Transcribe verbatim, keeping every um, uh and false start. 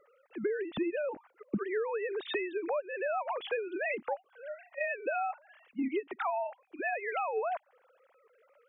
berries, you know, pretty early in the season, wasn't it? I want to say it was in April. And uh, you get the call. Now you're not well.